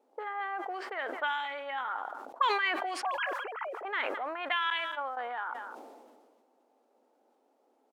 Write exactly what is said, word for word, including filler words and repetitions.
แกกูเสียใจอ่ะทำไมกูส่งที่ไหนก็ไม่ได้เลยอ่ะ